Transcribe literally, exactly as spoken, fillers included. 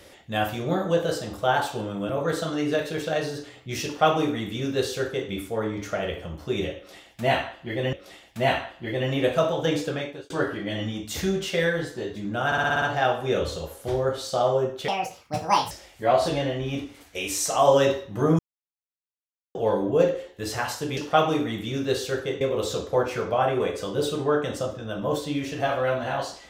Now, if you weren't with us in class when we went over some of these exercises, you should probably review this circuit before you try to complete it. Now, you're going to Now, you're going to need a couple things to make this work. You're going to need two chairs that do not have wheels, so four solid chairs with legs. You're also going to need a solid broom or wood. This has to be, probably review this circuit, be able to support your body weight. So this would work in something that most of you should have around the house.